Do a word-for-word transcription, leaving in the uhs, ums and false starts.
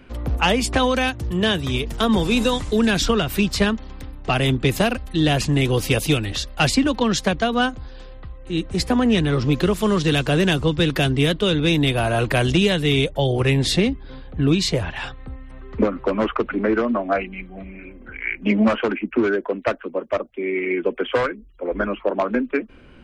A esta hora nadie ha movido una sola ficha para empezar las negociaciones. Así lo constataba eh, esta mañana en los micrófonos de la cadena COPE el candidato del B N G a la alcaldía de Ourense, Luis Seara. Bueno, conozco primeiro non hai ningún, eh, ninguna solicitude de contacto por parte do P S O E, polo menos formalmente.